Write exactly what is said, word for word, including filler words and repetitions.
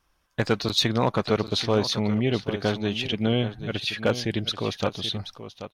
Это тот сигнал, который посылает всему миру при каждой очередной ратификации Римского статуса.